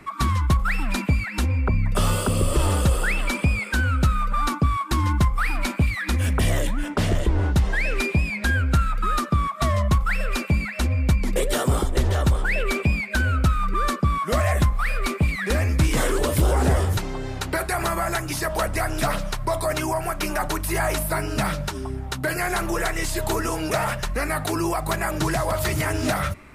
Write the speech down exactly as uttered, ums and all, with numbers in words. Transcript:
Isanga Benya nangula nishikulunga Na nakuluwa kwa nangula wa fenyanga